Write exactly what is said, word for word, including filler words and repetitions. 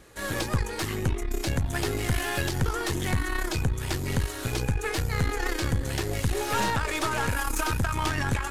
Arriba la raza, estamos en la